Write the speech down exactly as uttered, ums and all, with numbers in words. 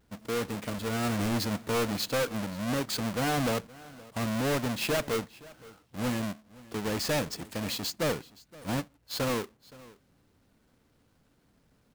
Fourth, he comes around and he's in third. He's starting to make some ground up on Morgan Shepherd when the race ends. He finishes third, right? So